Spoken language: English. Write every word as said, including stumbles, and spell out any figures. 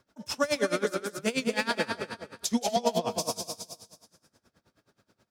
Prayers, they matter to all of us.